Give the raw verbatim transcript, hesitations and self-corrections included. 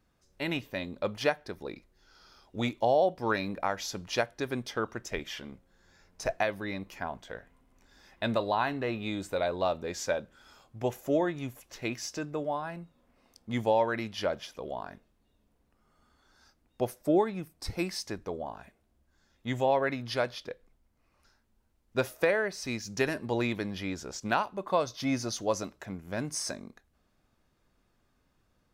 anything objectively. We all bring our subjective interpretation to every encounter. And the line they used that I love, they said, before you've tasted the wine, you've already judged the wine. Before you've tasted the wine, you've already judged it. The Pharisees didn't believe in Jesus, not because Jesus wasn't convincing,